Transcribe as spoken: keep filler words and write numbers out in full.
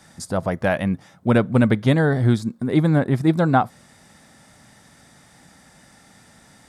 stuff like that. And when a when a beginner who's even if, if they're not